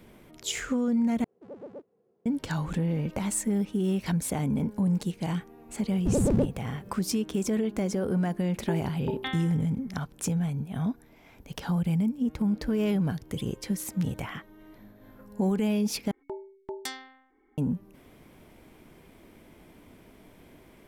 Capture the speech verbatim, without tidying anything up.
추운 나라는 겨울을 따스히 감싸안는 온기가 서려 있습니다. 굳이 계절을 따져 음악을 들어야 할 이유는 없지만요. 네, 겨울에는 이 동토의 음악들이 좋습니다. 오랜 시간